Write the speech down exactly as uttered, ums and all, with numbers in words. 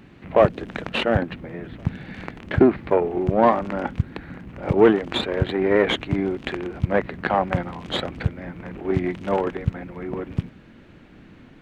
part that concerns me is twofold. One, uh, uh, William says he asked you to make a comment on something and that we ignored him and we wouldn't